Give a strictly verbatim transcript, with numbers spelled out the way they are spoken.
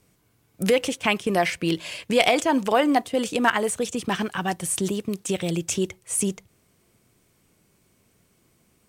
wirklich kein Kinderspiel. Wir Eltern wollen natürlich immer alles richtig machen, aber das Leben, die Realität sieht